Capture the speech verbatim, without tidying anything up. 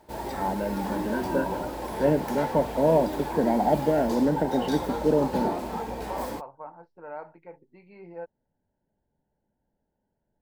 على المدرسة. فاهم ده ف- اه حصة الألعاب بقى، ولا أنت ما كانش ليك في الكورة وأنت؟ لا لا لا، حرفيا حصة الألعاب دي كانت بتيجي هي